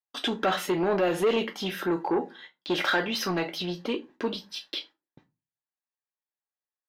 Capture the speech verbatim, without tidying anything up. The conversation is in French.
surtout par ses mandats électifs locaux qu'il traduit son activité politique.